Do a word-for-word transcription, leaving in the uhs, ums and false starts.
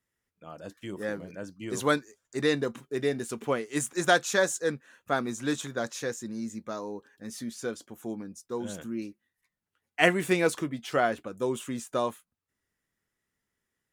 No, that's beautiful, yeah, man. That's beautiful. It's when it ended up, it didn't disappoint. It's it's that chess and fam. It's literally that chess and Easy Battle and Sue Surf's performance. Those yeah. three. Everything else could be trash, but those three stuff.